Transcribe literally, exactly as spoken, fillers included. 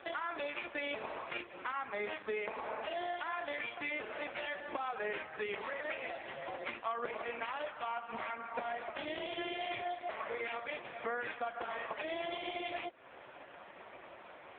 Honesty, honesty, honesty is the best policy. Original Batman style. We have it first time.